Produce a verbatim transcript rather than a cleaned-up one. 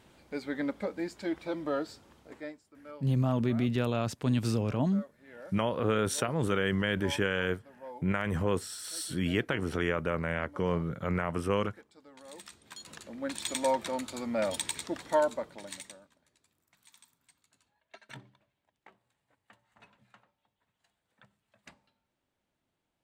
Nemal by byť ale aspoň vzorom? No, samozrejme, že na ňo je tak vzliadané ako na vzor.